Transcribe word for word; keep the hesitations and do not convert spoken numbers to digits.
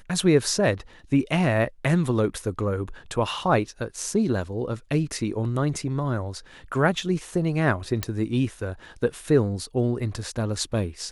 As we have said, the air enveloped the globe to a height at sea level of eighty or ninety miles, gradually thinning out into the ether that fills all interstellar space.